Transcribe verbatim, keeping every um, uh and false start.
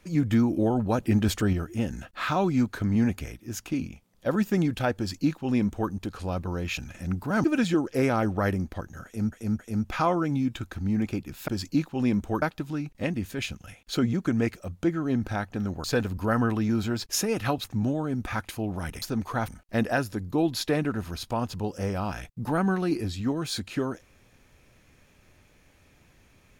you do or what industry you're in, how you communicate is key. Everything you type is equally important to collaboration, and Grammarly is your A I writing partner, em- em- empowering you to communicate is equally important effectively and efficiently, so you can make a bigger impact in the world. Percent of Grammarly users say it helps more impactful writing. Them craft. And as the gold standard of responsible A I, Grammarly is your secure